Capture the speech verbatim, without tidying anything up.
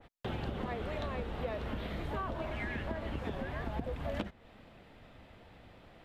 Alright, wait, I, yeah. We saw it when we started.